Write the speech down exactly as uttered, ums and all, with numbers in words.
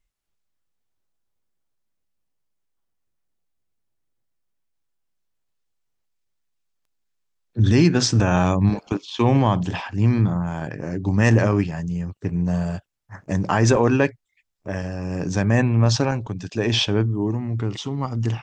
ليه بس؟ ده ام كلثوم وعبد الحليم آه، جمال قوي يعني. يمكن آه، أنا عايز اقول لك، آه، زمان مثلا كنت تلاقي الشباب بيقولوا ام كلثوم وعبد